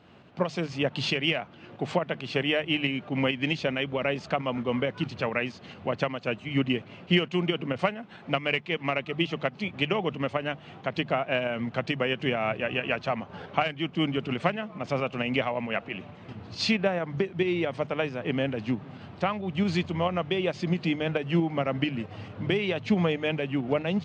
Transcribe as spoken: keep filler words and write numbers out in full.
process ya kisheria, kufuata kisheria ili kumuidhinisha naibu wa rais kama mgombea kiti cha urais wa chama cha U D A. Hiyo tu ndio tumefanya, na marekebisho kidogo tumefanya katika um, katiba yetu ya, ya, ya chama. Haya ndio tu ndio tulifanya, na sasa tunaingia awamu ya pili. Shida ya bei ya fertilizer imeenda juu. Tangu juzi tumeona bei ya simiti imeenda juu mara mbili. Bei ya chuma imeenda juu. Wananchi